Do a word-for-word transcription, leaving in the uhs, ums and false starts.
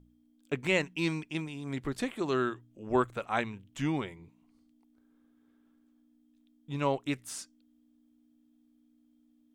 again, in, in, in the particular work that I'm doing, you know, it's,